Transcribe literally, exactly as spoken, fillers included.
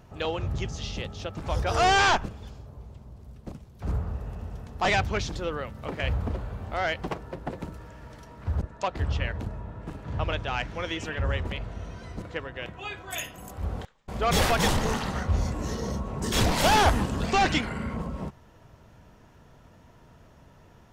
No one gives a shit. Shut the fuck up. Ah! I got pushed into the room. Okay. Alright. Fuck your chair. I'm gonna die. One of these are gonna rape me. Okay, we're good. Boyfriend! Don't fucking... Ah! Fucking...